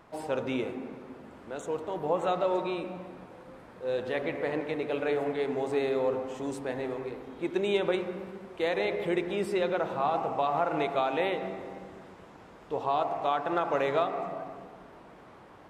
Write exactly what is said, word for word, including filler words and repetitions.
सर्दी है, मैं सोचता हूँ बहुत ज़्यादा होगी, जैकेट पहन के निकल रहे होंगे, मोज़े और शूज़ पहने होंगे। कितनी है भाई? कह रहे हैं खिड़की से अगर हाथ बाहर निकालें तो हाथ काटना पड़ेगा